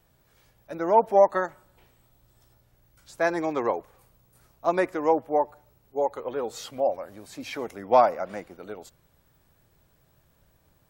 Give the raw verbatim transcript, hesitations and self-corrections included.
and the rope walker standing on the rope. I'll make the rope walk, walker a little smaller. You'll see shortly why I make it a little smaller.